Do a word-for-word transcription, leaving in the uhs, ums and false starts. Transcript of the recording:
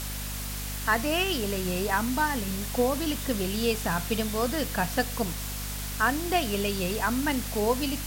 அதே இலையை அம்பாளின் கோவிலுக்கு வெளியே சாப்பிடும்போது கசக்கும். அந்த இலையை அம்மன் கோவிலுக்கு